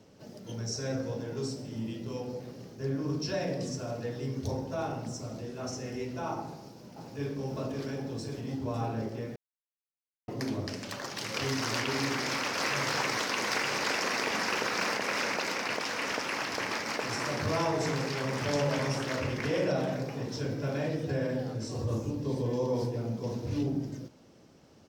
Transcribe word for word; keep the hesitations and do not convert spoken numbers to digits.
come servo dello Spirito, dell'urgenza, dell'importanza, della serietà del combattimento spirituale che questo applauso che è un po' la nostra preghiera e certamente, e soprattutto coloro che ancor più